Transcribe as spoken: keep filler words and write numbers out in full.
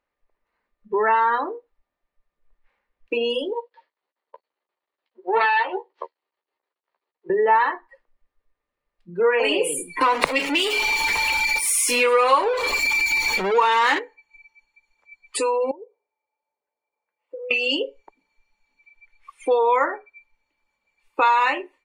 brown, pink, white, black, gray. Please count with me. Zero, one, two, three, four, five,